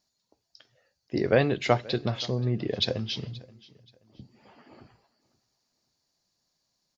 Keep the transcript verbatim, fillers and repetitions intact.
The event attracted national media attention.